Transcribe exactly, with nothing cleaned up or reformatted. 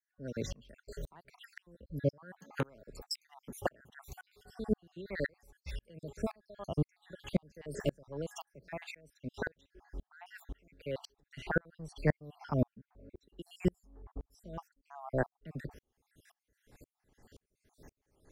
relationship. I got more growth for years in the clinical and trenches as a holistic psychiatrist and coach. I have created the heroine's journey home to ease, self-power, and